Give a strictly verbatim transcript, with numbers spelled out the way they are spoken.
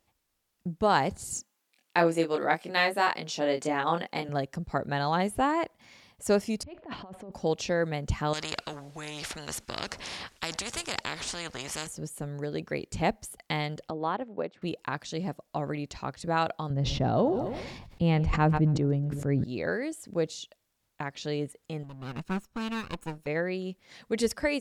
But I was able to recognize that and shut it down and like compartmentalize that. So if you take the hustle culture mentality away from this book, I do think it actually leaves us with some really great tips, and a lot of which we actually have already talked about on the show and have been doing for years, which actually is in the Manifest Planner. It's a very, which is crazy